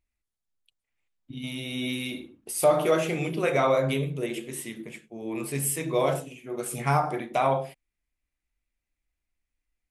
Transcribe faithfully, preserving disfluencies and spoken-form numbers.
E só que eu achei muito legal a gameplay específica. Tipo, não sei se você gosta de jogo assim rápido e tal.